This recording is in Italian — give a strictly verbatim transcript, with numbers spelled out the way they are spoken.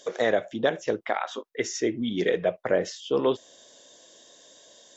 era affidarsi al caso e seguire dappresso lo